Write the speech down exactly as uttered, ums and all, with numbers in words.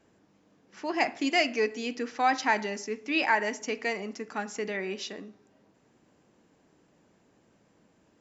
Foo had pleaded guilty to four charges with three others taken into consideration